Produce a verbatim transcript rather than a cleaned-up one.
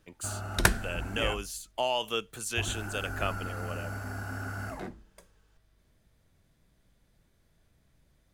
that knows yeah. all the positions at a company or whatever.